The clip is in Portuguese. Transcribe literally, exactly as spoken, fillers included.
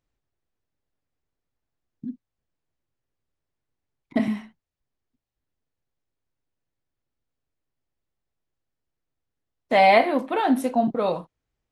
Sério? Por onde você comprou?